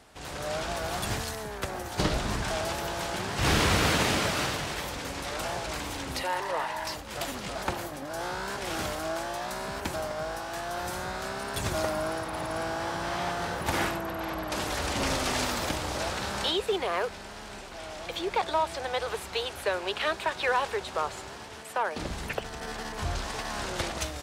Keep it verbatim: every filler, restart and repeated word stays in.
Turn right. Easy now. If you get lost in the middle of a speed zone, we can't track your average, boss. Sorry.